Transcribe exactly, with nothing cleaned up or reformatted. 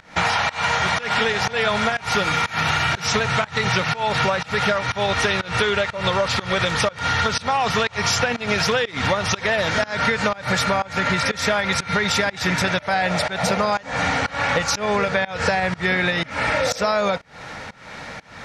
Particularly as Leon Madsen slipped back into fourth place, pick out fourteen, and Dudek on the rostrum with him. So for Zmarzlik extending his lead once again. Yeah, good night for Zmarzlik. He's just showing his appreciation to the fans. But tonight, it's all about Dan Bewley. So